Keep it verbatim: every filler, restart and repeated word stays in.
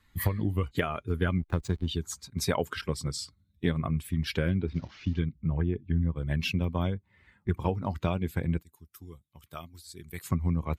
von Uwe. Ja, also wir haben tatsächlich jetzt ein sehr aufgeschlossenes Ehrenamt an vielen Stellen. Da sind auch viele neue, jüngere Menschen dabei. Wir brauchen auch da eine veränderte Kultur. Auch da muss es eben weg von Honorar